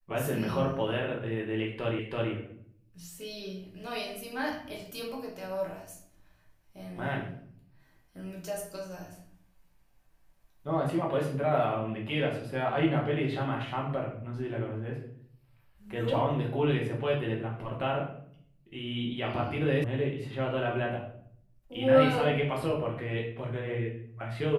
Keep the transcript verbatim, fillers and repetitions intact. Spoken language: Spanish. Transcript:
¿Cuál es el mejor Sí, poder de, de la historia? Historia. sí, no, y encima el tiempo que te ahorras Mal. en, en muchas cosas. No, encima podés entrar a donde quieras. O sea, hay una peli que se llama Jumper, no sé si la conoces, que el No. chabón descubre que se puede teletransportar y, y a partir de eso, y se lleva toda la plata. Y nadie sabe Wow. qué pasó porque, porque pareció